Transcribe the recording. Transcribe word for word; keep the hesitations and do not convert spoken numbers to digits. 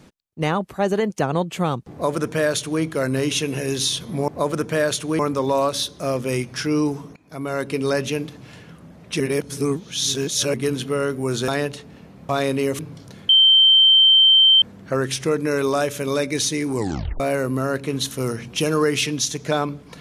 Now President Donald Trump. Over the past week, our nation has more, over the past week, mourned the loss of a true American legend. Ruth Ginsburg was a giant pioneer. Her extraordinary life and legacy will inspire Americans for generations to come.